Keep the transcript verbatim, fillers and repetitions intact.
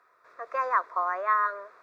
แล้วแกอยากพอยัง